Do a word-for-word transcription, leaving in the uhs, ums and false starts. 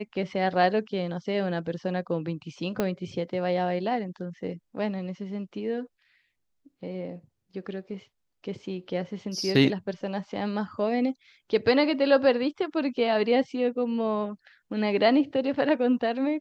que sea raro que, no sé, una persona con veinticinco, veintisiete vaya a bailar. Entonces, bueno, en ese sentido, eh, yo creo que, s- que sí, que hace sentido que Sí, las personas sean más jóvenes. Qué pena que te lo perdiste porque habría sido como una gran historia para contarme